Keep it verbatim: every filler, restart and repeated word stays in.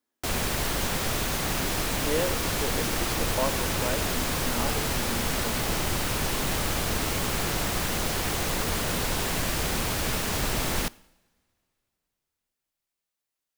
Der ist der östlichste Ort der Schweiz und nahe des Bundesgrenze.